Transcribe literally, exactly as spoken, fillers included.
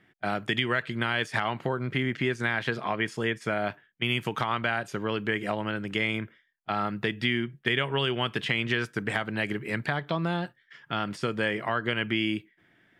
Uh, they do recognize how important PvP is in Ashes. Obviously, it's a meaningful combat. It's a really big element in the game. Um, they do. They don't really want the changes to have a negative impact on that. Um, so they are going to be